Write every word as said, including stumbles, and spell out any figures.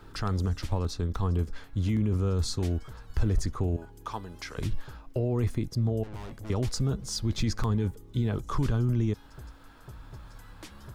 transmetropolitan kind of universal political commentary, or if it's more like The Ultimates, which is kind of, you know, could only